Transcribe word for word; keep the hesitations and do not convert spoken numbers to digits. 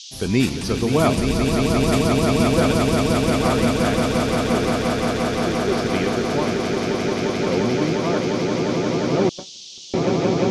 The needs of the well.